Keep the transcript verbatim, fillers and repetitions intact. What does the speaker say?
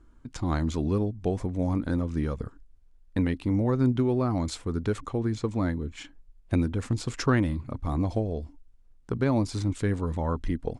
at times a little both of one and of the other. In making more than due allowance for the difficulties of language and the difference of training upon the whole, the balance is in favor of our people.